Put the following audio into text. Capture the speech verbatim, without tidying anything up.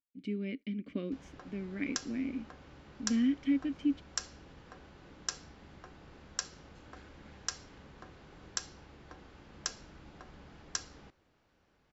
do it, in quotes, the right way. That type of teaching.